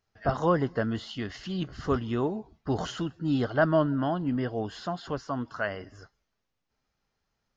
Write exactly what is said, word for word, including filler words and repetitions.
La parole est à Monsieur Philippe Folliot, pour soutenir l'amendement numéro cent soixante-treize.